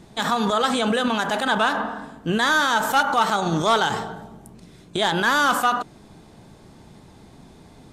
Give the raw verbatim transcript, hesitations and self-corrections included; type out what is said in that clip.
Handhalah yang beliau mengatakan apa? Nafaqa Handhalah. Ya, nafaq